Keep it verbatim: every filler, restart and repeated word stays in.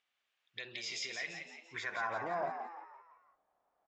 Dan di sisi lain wisata alamnya